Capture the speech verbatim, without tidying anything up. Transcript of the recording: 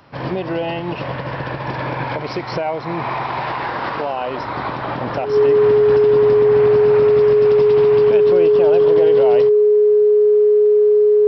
Mid-range, probably six thousand, flies, fantastic. Bit of tweaking, I think we'll get it right.